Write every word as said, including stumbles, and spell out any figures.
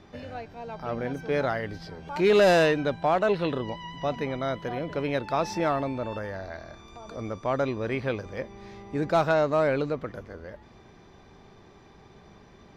அப்படின்னு பேர் ஆயிடுச்சு. கீழே இந்த பாடல்கள் இருக்கும் பார்த்தீங்கன்னா தெரியும், கவிஞர் காசி ஆனந்தனுடைய அந்த பாடல் வரிகள் இது இதுக்காக தான் எழுதப்பட்டது. இது